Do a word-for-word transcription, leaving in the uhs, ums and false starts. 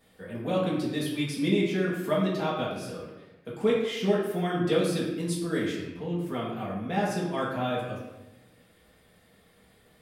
And welcome to this week's Miniature from the Top episode, a quick short-form dose of inspiration pulled from our massive archive of